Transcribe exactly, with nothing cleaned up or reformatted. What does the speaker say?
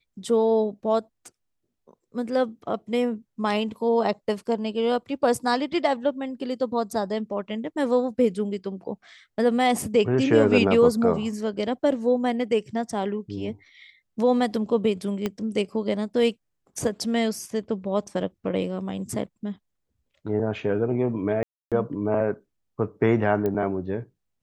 जो बहुत मतलब अपने माइंड को एक्टिव करने के लिए, अपनी पर्सनालिटी डेवलपमेंट के लिए तो बहुत ज्यादा इंपॉर्टेंट है। मैं वो वो भेजूंगी तुमको। मतलब मैं ऐसे मुझे देखती नहीं हूँ शेयर करना वीडियोस पक्का। मूवीज वगैरह, पर वो मैंने देखना चालू किए। हम्म। वो मैं तुमको भेजूंगी, तुम देखोगे ना तो एक सच में उससे तो बहुत फर्क पड़ेगा माइंडसेट में। ये ना शेयर करो कि मैं अब मैं खुद पे ही ध्यान देना है मुझे।